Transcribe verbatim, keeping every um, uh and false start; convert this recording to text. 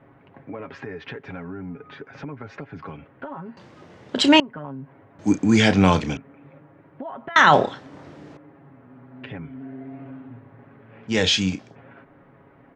Went upstairs, checked in her room. Some of her stuff is gone. Gone? What do you mean gone? We, we had an argument. What about? Kim. Yeah, she...